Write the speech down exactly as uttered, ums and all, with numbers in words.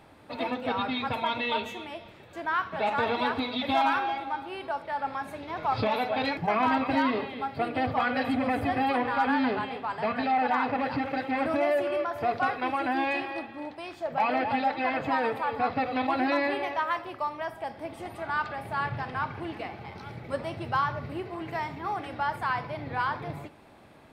पक्ष में चुनाव प्रचार किया। मुख्यमंत्री डॉक्टर रमन सिंह ने स्वागत करें। महामंत्री संतोष पांडे जी उपस्थित हैं, उनका भी डोंडिला विधानसभा क्षेत्र की ओर से सशक्त नमन है। बालोद जिला की ओर से सशक्त नमन है। ने कहा कि कांग्रेस के अध्यक्ष चुनाव प्रचार करना भूल गए हैं, मुद्दे की बात भी भूल गए हैं, उन्हें बस आए दिन रात